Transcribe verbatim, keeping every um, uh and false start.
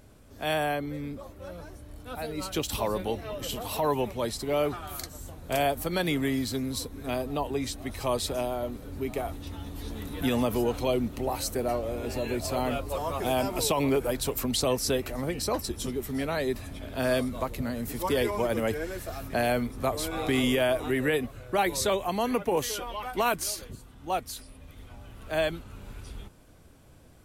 Um, and it's just horrible. It's just a horrible place to go uh, for many reasons, uh, not least because um, we get You'll Never Walk Alone blasted out at us every time. Um, a song that they took from Celtic, and I think Celtic took it from United um, back in nineteen fifty-eight. But anyway, um, that's be uh, rewritten. Right, so I'm on the bus. Lads, lads. Um,